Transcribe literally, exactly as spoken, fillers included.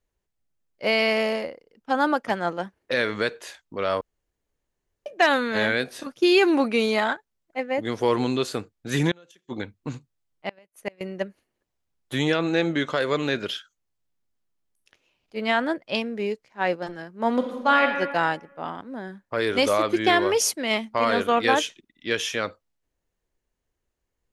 Ee, Panama kanalı. Evet. Bravo. Gerçekten mi? Evet. Çok iyiyim bugün ya. Evet. Bugün formundasın. Zihnin açık bugün. Evet, sevindim. Dünyanın en büyük hayvanı nedir? Dünyanın en büyük hayvanı. Mamutlardı galiba mı? Hayır, Nesli daha büyüğü var. tükenmiş mi? Hayır, yaş Dinozorlar. yaşayan.